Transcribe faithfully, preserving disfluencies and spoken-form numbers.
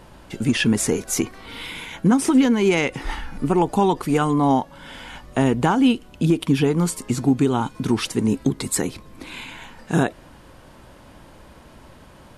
više meseci. Naslovljena je vrlo kolokvijalno da li je književnost izgubila društveni uticaj.